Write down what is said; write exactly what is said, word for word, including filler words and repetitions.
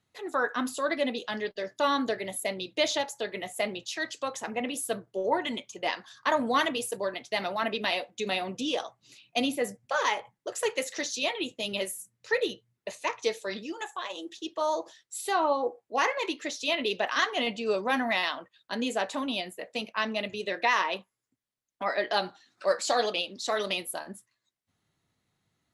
convert, I'm sort of going to be under their thumb. They're going to send me bishops. They're going to send me church books. I'm going to be subordinate to them. I don't want to be subordinate to them. I want to be my, do my own deal. And he says, but looks like this Christianity thing is pretty effective for unifying people. So why don't I be Christianity, but I'm going to do a runaround on these Ottonians that think I'm going to be their guy, or, um, or Charlemagne, Charlemagne's sons.